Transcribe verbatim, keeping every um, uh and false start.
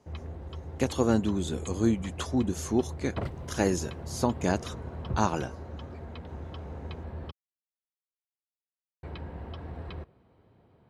quatre-vingt-douze rue du Trou de Fourques, treize, cent quatre, Arles